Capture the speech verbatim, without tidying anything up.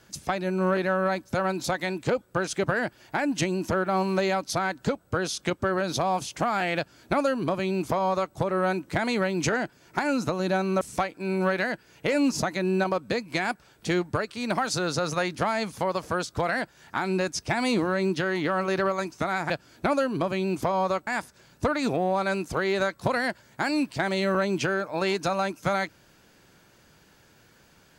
Fighting Raider right there in second, Cooper Scooper, and Gene third on the outside. Cooper Scooper is off stride. Now they're moving for the quarter, and Cammy Ranger has the lead on the Fighting Raider. In second, number Big Gap to Breaking Horses as they drive for the first quarter, and it's Cammy Ranger, your leader, a length and a half. Now they're moving for the half. thirty-one and three the quarter, and Cammy Ranger leads a length and a